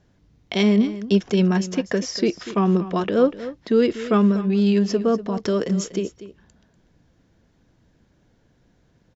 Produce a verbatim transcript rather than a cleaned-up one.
And if they must take a swig from a bottle, do it from a reusable bottle instead.